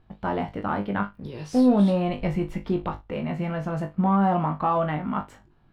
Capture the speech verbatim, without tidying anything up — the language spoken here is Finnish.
tai lehtitaikina yes. uuniin ja sitten se kipattiin ja siinä oli sellaiset maailman kauneimmat